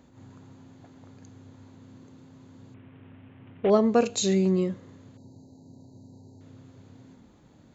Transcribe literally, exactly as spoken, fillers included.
lamborghini